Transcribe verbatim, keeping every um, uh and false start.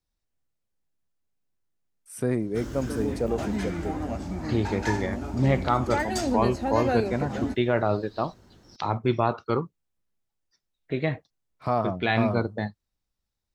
सही, एकदम सही, चलो फिर चलते हैं। ठीक है ठीक है, मैं एक काम करता हूँ, कॉल कॉल करके ना छुट्टी का डाल देता हूँ। आप भी बात करो, ठीक है, हाँ फिर हाँ प्लान हाँ। करते हैं।